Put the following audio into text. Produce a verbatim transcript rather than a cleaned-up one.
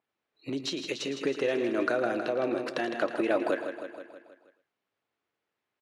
Niki ekirikwetera amaino g'abantu abamwe kutandika kwiragura?